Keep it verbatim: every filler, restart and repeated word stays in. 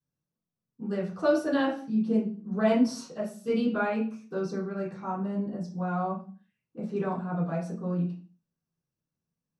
live close enough. You can rent a city bike. Those are really common as well. If you don't have a bicycle, you can